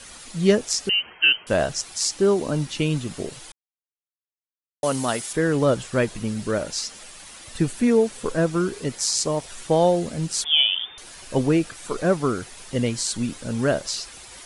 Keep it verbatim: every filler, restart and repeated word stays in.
yet still fast, still unchangeable, on my fair love's ripening breast, to feel forever its soft fall and awake forever in a sweet unrest.